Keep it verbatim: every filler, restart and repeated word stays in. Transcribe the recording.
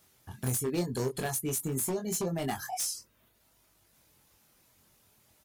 recibiendo otras distinciones y homenajes.